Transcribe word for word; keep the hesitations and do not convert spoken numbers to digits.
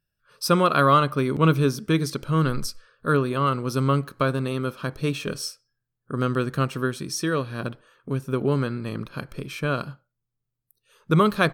Somewhat ironically, one of his biggest opponents early on was a monk by the name of Hypatius. Remember the controversy Cyril had with the woman named Hypatia. The monk